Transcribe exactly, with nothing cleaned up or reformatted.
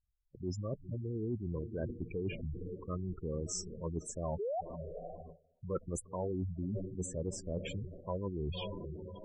It is not unoriginal gratification coming to us of itself, but must always be the satisfaction of a wish.